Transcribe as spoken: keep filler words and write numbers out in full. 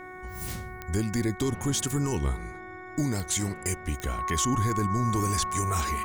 Del director Christopher Nolan, una acción épica que surge del mundo del espionaje